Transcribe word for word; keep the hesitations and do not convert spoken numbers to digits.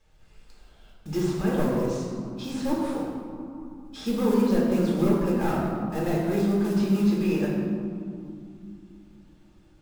Despite all this, he's hopeful. He believes that things will pick up and that Greece will continue to be a